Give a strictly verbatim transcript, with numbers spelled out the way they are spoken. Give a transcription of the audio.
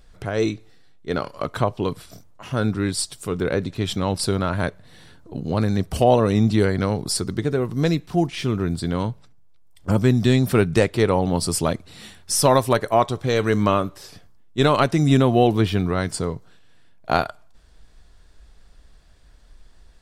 pay, you know, a couple of hundreds for their education also. And I had one in Nepal or India, you know, so the, because there were many poor children, you know, I've been doing for a decade almost. It's like sort of like auto pay every month. You know, I think you know World Vision, right? So, uh,